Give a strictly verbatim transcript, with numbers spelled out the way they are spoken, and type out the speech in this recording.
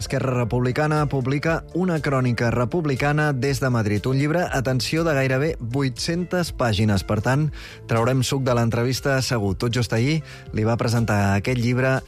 Esquerra Republicana publica Una crònica republicana des de Madrid. Un llibre, atenció, de gairebé vuit-centes pàgines. Per tant, traurem suc de l'entrevista segur. Tot just ahir li va presentar aquest llibre